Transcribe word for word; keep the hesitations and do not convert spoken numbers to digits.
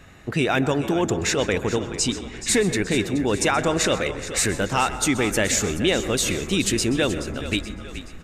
可以安装多种设备或者武器，甚至可以通过加装设备，使得它具备在水面和雪地执行任务的能力。